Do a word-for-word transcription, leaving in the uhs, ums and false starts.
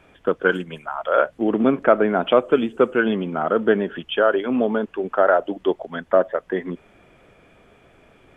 listă preliminară, urmând ca din această listă preliminară beneficiarii, în momentul în care aduc documentația tehnică